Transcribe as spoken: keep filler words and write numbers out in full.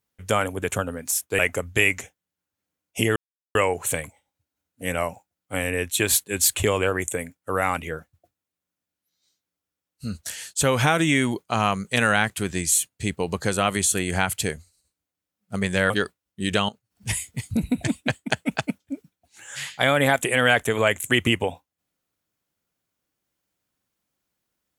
done with the tournaments. They're like a big hero thing, you know, and it just, it's killed everything around here. Hmm. So how do you um, interact with these people? Because obviously you have to. I mean, they're, you're, you don't. I only have to interact with like three people.